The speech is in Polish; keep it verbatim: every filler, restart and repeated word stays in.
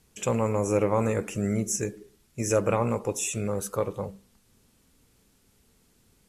Umieszczono na zerwanej okiennicy i zabrano pod silną eskortą.